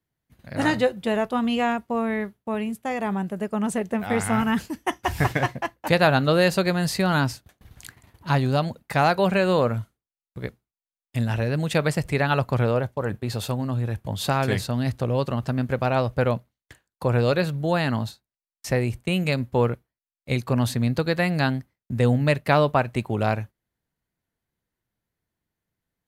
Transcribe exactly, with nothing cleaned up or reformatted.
Era... Bueno, yo, yo era tu amiga por, por Instagram antes de conocerte en Ajá. persona. Fíjate, hablando de eso que mencionas, ayuda cada corredor, porque en las redes muchas veces tiran a los corredores por el piso, son unos irresponsables, sí. son esto, lo otro, no están bien preparados, pero corredores buenos se distinguen por el conocimiento que tengan de un mercado particular.